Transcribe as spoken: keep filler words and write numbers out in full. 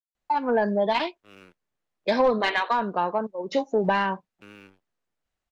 Hai một lần rồi đấy. Ừ. Cái hồi mà nó còn có con gấu trúc phù bao. Ừ.